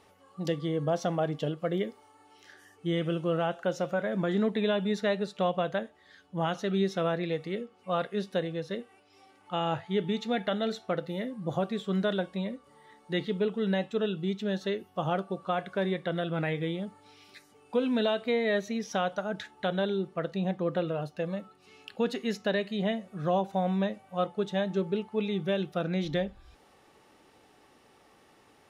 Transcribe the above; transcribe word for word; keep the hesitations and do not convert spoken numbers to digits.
देखिए बस हमारी चल पड़ी है। ये बिल्कुल रात का सफ़र है। मजनू टीला भी इसका एक स्टॉप आता है, वहाँ से भी ये सवारी लेती है। और इस तरीके से आ, ये बीच में टनल्स पड़ती हैं, बहुत ही सुंदर लगती हैं। देखिए बिल्कुल नेचुरल बीच में से पहाड़ को काट कर ये टनल बनाई गई है। कुल मिला के ऐसी सात आठ टनल पड़ती हैं टोटल रास्ते में। कुछ इस तरह की हैं रॉ फॉर्म में और कुछ हैं जो बिल्कुल ही वेल फर्निश्ड है।